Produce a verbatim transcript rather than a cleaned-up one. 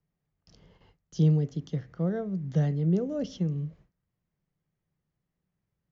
Тимати Киркоров, Даня Милохин.